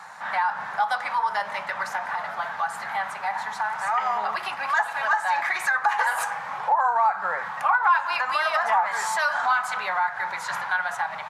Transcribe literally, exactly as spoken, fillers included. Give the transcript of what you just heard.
Yeah, although people will then think that we're some kind of like bust enhancing exercise. Oh, but we can we, we must we must that. increase our bust. Or a rock group. Or a rock. We, we yeah. so want to be a rock group. It's just that none of us have any